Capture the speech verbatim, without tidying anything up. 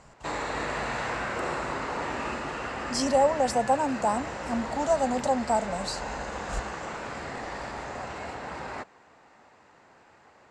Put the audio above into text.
Gireu-les de tant en tant amb cura de no trencar-les.